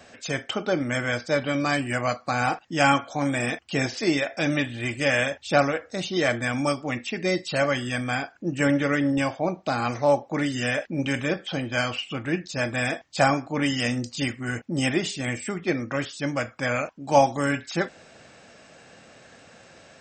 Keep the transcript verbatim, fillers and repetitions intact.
제 토대 매베 세드나 여바타 양콩네 게시 아메리게 샬로 에시아네 먹본 치대 제바이나 정조로 녀혼탄 호쿠리에 뉴데 촌자 수도 제네 장구리 연지구 니리신 슈진 로신바데 고글 책